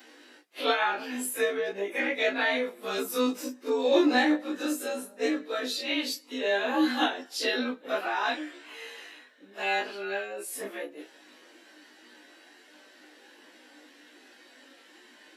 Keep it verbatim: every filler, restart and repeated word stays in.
Clar se vede, cred că n-ai văzut tu, n-ai putut să-ți depășești acel prag, dar se vede.